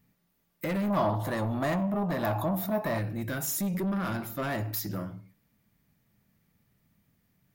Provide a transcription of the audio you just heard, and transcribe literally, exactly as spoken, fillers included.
Era inoltre un membro della confraternita Sigma Alpha Epsilon.